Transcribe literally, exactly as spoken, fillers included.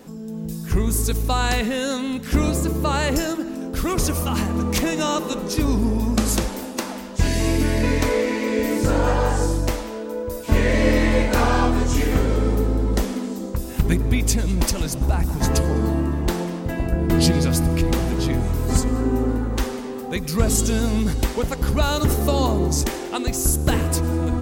Crucify him, crucify him, crucify the King of the Jews. Jesus, King of the Jews. They beat him till his back was torn. Jesus, the King of the Jews. They dressed him with a crown of thorns, and they spat